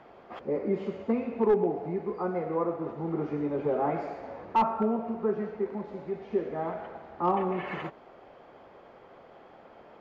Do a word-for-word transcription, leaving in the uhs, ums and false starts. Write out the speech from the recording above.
É, isso tem promovido a melhora dos números de Minas Gerais, a ponto da gente ter conseguido chegar a um índice de